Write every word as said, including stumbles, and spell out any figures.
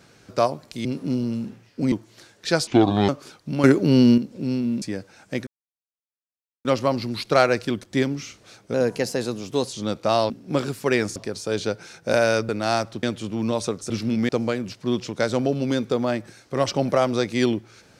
tal, que um, um, que já se torna uma, um, um, em que nós vamos mostrar aquilo que temos, uh, quer seja dos doces de Natal, uma referência, quer seja uh, da Nato, dentro do nosso artesanato, dos momentos também dos produtos locais. É um bom momento também para nós comprarmos aquilo